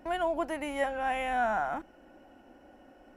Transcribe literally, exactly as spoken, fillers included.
ไม่รู้กูจะดียังไงอ่ะ